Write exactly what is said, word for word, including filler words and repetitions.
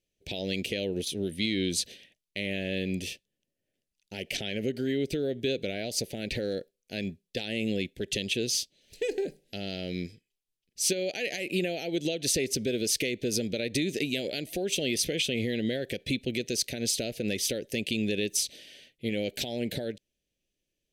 Pauline Kael's reviews, and I kind of agree with her a bit, but I also find her undyingly pretentious. um, so I, I, you know, I would love to say it's a bit of escapism, but I do, you know, unfortunately, especially here in America, people get this kind of stuff and they start thinking that it's, you know, a calling card.